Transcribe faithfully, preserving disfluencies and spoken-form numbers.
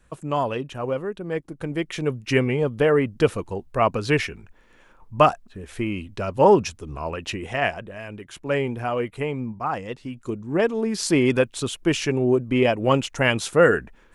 enough knowledge, however, to make the conviction of Jimmy a very difficult proposition. But if he divulged the knowledge he had and explained how he came by it, he could readily see that suspicion would be at once transferred